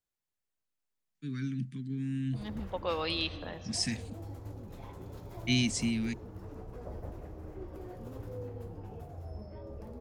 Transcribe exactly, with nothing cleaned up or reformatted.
Igual un poco, Es un poco egoísta eso. no sé. Sí, sí,